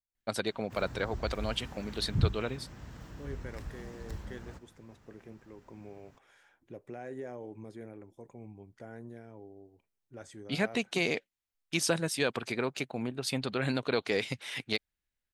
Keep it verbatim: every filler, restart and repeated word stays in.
Alcanzaría como para tres o cuatro noches con mil doscientos dólares. Oye, pero ¿qué, qué les gusta más, por ejemplo, como la playa o más bien a lo mejor como montaña o la ciudad? Fíjate que quizás la ciudad, porque creo que con mil doscientos dólares no creo que